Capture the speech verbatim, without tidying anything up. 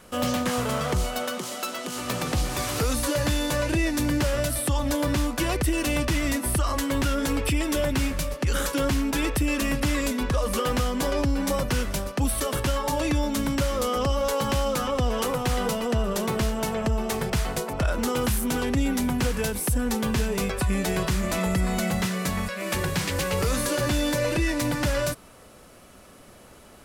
Özellerinle sonunu getirdin, sandın ki beni yıktın bitirdin. Kazanan olmadı bu sahte oyunda. En az benim kadar sen de itirdin.